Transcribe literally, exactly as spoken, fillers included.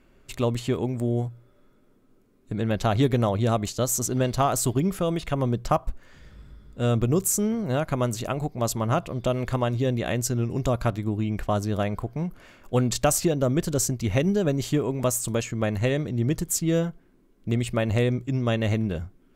Ich glaube, ich hier irgendwo im Inventar. Hier, genau, hier habe ich das. Das Inventar ist so ringförmig, kann man mit Tab äh, benutzen. Ja, kann man sich angucken, was man hat. Und dann kann man hier in die einzelnen Unterkategorien quasi reingucken. Und das hier in der Mitte, das sind die Hände. Wenn ich hier irgendwas, zum Beispiel meinen Helm in die Mitte ziehe, nehme ich meinen Helm in meine Hände.